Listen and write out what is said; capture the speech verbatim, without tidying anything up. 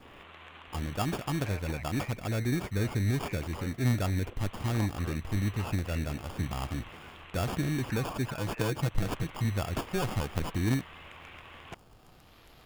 Eine ganz andere Relevanz hat allerdings, welche Muster sich im Umgang mit Parteien an den politischen Rändern offenbaren. Das nämlich lässt sich aus deutscher Perspektive als Vorfall verstehen,